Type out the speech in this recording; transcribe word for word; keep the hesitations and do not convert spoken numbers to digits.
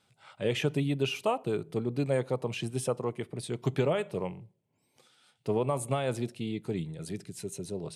А якщо ти їдеш в Штати, то людина, яка там шістдесят років працює копірайтером, то вона знає, звідки її коріння, звідки це, це взялося.